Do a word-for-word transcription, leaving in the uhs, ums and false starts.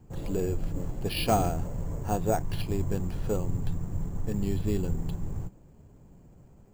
Live, the Shire, has actually been filmed in New Zealand.